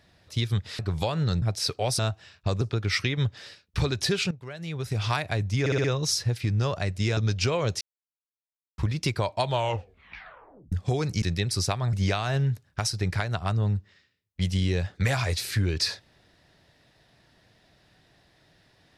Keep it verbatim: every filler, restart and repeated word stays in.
Tiefen gewonnen und hat Author Haldippe geschrieben, Politician Granny with your high ideals, have you no idea the majority. Politiker Oma hohen in dem Zusammenhang Idealen, hast du denn keine Ahnung, wie die Mehrheit fühlt?